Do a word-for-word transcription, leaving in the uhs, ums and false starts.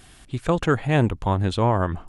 He felt her hand upon his arm.